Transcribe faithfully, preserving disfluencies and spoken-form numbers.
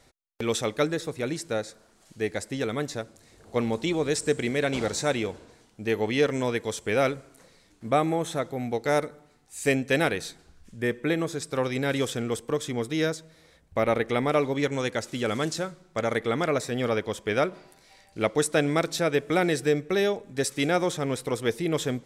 Los alcaldes socialistas de Castilla-La Mancha, con motivo de este primer aniversario de gobierno de Cospedal, vamos a convocar centenares de plenos extraordinarios en los próximos días para reclamar al Gobierno de Castilla-La Mancha, para reclamar a la señora de Cospedal, la puesta en marcha de planes de empleo destinados a nuestros vecinos en